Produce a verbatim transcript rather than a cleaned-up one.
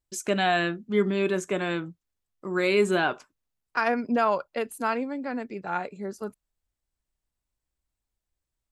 just gonna, your mood is gonna raise up. I'm, no, it's not even gonna be that. Here's what's